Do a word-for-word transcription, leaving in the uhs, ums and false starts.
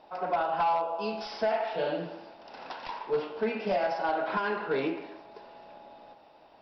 talked about how each section was precast out of concrete